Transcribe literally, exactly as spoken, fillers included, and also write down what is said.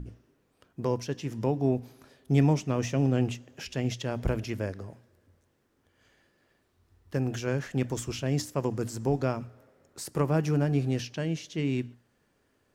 bo przeciw Bogu nie można osiągnąć szczęścia prawdziwego. Ten grzech nieposłuszeństwa wobec Boga sprowadził na nich nieszczęście i